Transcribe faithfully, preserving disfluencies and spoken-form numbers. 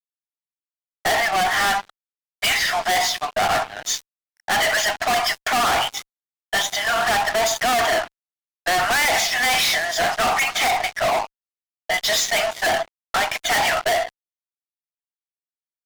Everyone had beautiful vegetable gardens, and it was a point of pride as to who had the best garden. Now, my explanations have not been technical, they're just things that I can tell you a bit.